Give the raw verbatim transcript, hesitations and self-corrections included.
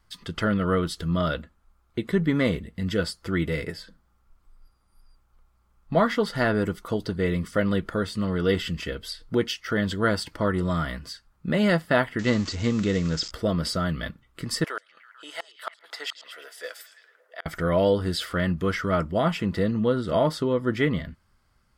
to turn the roads to mud, it could be made in just three days. Marshall's habit of cultivating friendly personal relationships, which transgressed party lines, may have factored into him getting this plum assignment, considering he had competition for the fifth. After all, his friend Bushrod Washington was also a Virginian.